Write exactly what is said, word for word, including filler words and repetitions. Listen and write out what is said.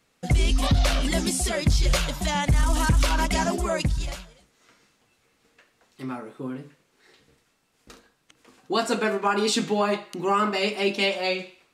Big, let me search it and find out how hard I gotta work. Yeah. Am I recording? What's up, everybody? It's your boy Grande, aka